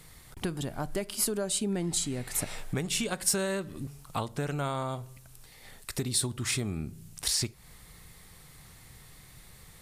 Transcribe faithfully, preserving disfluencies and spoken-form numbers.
Dobře, a jaký jsou další menší akce? Menší akce, Alterna, který jsou tuším tři